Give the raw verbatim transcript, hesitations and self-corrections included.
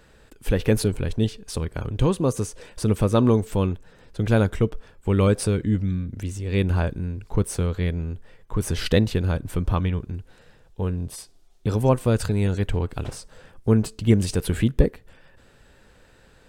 Vielleicht kennst du ihn, vielleicht nicht, ist doch egal. Und Toastmasters ist so eine Versammlung von, so ein kleiner Club, wo Leute üben, wie sie Reden halten, kurze Reden, kurze Ständchen halten für ein paar Minuten und ihre Wortwahl trainieren, Rhetorik, alles. Und die geben sich dazu Feedback.